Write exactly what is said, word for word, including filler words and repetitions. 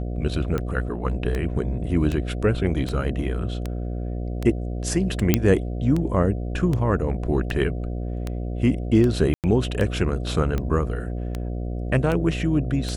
Missus Nutcracker one day when he was expressing these ideas, "It seems to me that you are too hard on poor Tib. He is a most excellent son and brother, and I wish you would be